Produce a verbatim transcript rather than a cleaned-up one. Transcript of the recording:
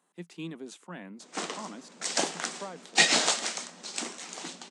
Fifteen of his friends promised to subscribe for him.